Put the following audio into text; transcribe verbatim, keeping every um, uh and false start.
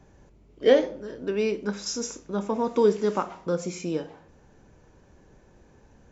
the four four two is near the C C